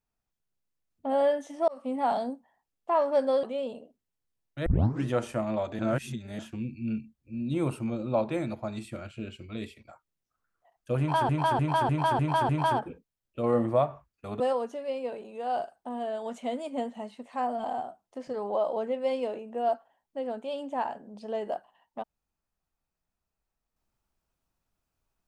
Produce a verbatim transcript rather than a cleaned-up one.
呃，其实我平常大部分都是电影。哎，我比较喜欢老电影，而且那什么，嗯，你有什么老电影的话，你喜欢是什么类型的？周星驰、周星驰、周星驰、周星驰、周润发、刘德。没有，我这边有一个，呃，我前几天才去看了，就是我我这边有一个那种电影展之类的。